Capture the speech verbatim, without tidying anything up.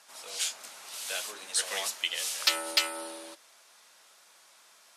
So that recording is begin.